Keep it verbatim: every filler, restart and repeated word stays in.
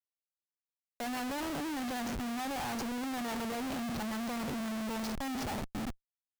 به نظرم این مجسمه رو از روی مراقبای امتحان در ایمان باستان ساختن.